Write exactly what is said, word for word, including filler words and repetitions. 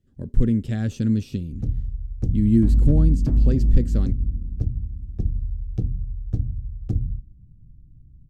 or putting cash in a machine. You use coins to place picks on